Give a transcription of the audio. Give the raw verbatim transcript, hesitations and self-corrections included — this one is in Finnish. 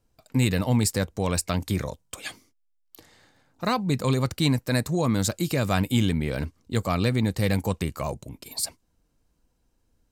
niiden omistajat puolestaan kirottuja. Rabbit olivat kiinnittäneet huomionsa ikävään ilmiöön, joka on levinnyt heidän kotikaupunkiinsa.